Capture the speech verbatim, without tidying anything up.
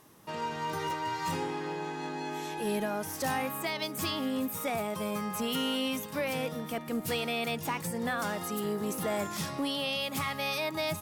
It all started seventeen seventies. Britain kept complaining and taxing our tea. We said we ain't having this.